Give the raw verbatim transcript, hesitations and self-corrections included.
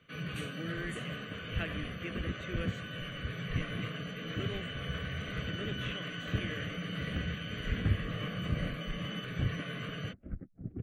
your word and how you've given it to us in, in, in little in little chunks here.